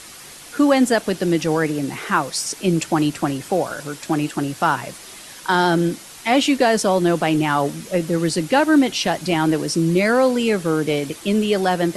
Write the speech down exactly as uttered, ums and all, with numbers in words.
who ends up with the majority in the House in twenty twenty-four or twenty twenty-five. Um, as you guys all know by now, there was a government shutdown that was narrowly averted in the eleventh